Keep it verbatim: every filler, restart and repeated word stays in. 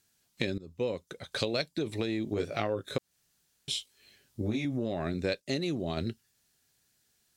in the book, collectively with our co-authors, we warn that anyone